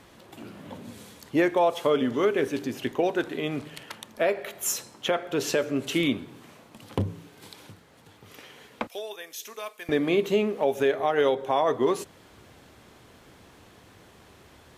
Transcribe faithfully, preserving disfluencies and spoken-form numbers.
Here God's holy word as it is recorded in Acts chapter seventeen. Paul then stood up in the meeting of the Areopagus